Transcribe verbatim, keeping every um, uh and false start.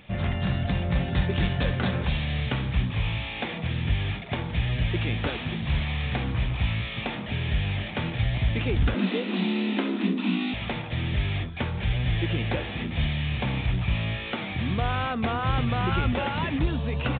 can't touch it. You can't touch it. You can't touch it. My, my, my, my music hits